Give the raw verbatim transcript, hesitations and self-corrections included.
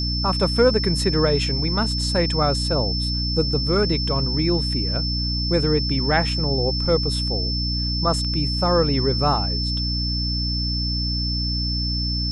After further consideration, we must say to ourselves that the verdict on real fear, whether it be rational or purposeful, must be thoroughly revised.